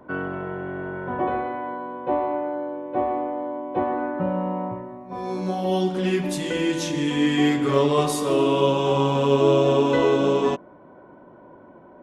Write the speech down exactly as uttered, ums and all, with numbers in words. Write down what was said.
Умолкли птичьи голоса.